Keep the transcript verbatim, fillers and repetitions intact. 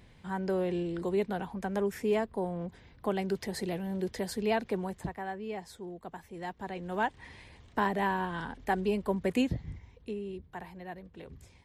trabajando el Gobierno de la Junta de Andalucía con, con la industria auxiliar, una industria auxiliar que muestra cada día su capacidad para innovar, para también competir y para generar empleo.